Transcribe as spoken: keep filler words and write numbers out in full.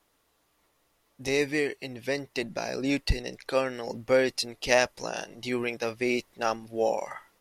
They were invented by Lieutenant Colonel Burton Kaplan during the Vietnam War.